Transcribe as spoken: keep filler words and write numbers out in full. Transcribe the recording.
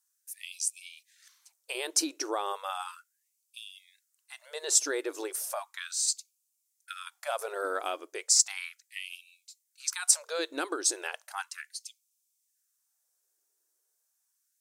is the anti-drama, administratively focused uh, governor of a big state, and he's got some good numbers in that context.